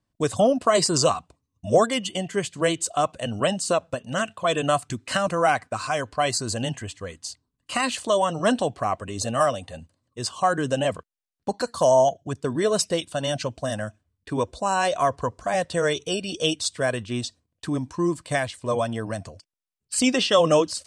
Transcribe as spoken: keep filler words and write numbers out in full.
With home prices up, mortgage interest rates up, and rents up, but not quite enough to counteract the higher prices and interest rates, cash flow on rental properties in Arlington is harder than ever. Book a call with the Real Estate Financial Planner to apply our proprietary eighty-eight strategies to improve cash flow on your rentals. See the show notes